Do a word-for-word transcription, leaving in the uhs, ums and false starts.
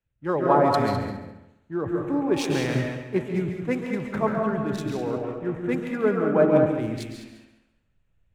You're a wise man. You're a foolish man if you think you've come through this door, you think you're in the wedding feast,